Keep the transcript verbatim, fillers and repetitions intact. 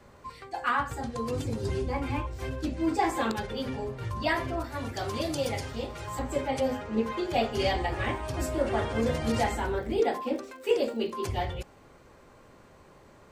तो आप सब लोगों से निवेदन है कि पूजा सामग्री को या तो हम गमले में रखें, सबसे पहले मिट्टी का एक लेयर लगाएं, उसके ऊपर पूजा सामग्री रखें, फिर एक मिट्टी का